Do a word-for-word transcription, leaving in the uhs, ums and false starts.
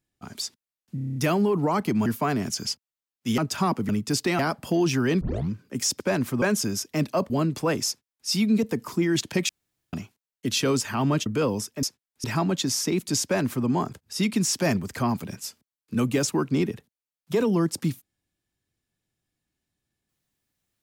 Download Rocket Money for finances. The on top of your money to stay on app pulls your income, expend for the expenses, and up one place, so you can get the clearest picture of money. It shows how much your bills and how much is safe to spend for the month, so you can spend with confidence. No guesswork needed. Get alerts before.